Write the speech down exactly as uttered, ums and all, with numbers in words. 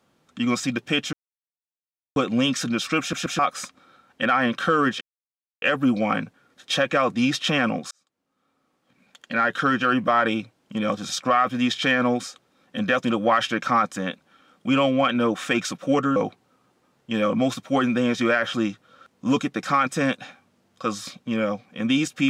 You're going to see the picture. Put links in the description box. And I encourage everyone to check out these channels. And I encourage everybody, you know, to subscribe to these channels and definitely to watch their content. We don't want no fake supporters. So, you know, the most important thing is you actually look at the content, because, you know, and these people